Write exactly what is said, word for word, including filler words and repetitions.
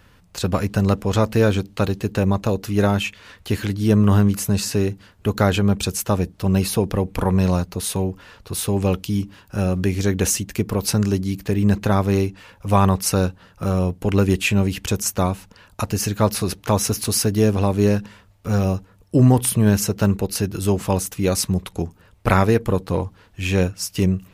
třeba i tenhle pořad je, a že tady ty témata otvíráš, těch lidí je mnohem víc, než si dokážeme představit. To nejsou pro promile, to jsou, to jsou velký, bych řekl, desítky procent lidí, kteří netráví Vánoce podle většinových představ. A ty si říkal, co, ptal ses, co se děje v hlavě, umocňuje se ten pocit zoufalství a smutku. Právě proto, že s tím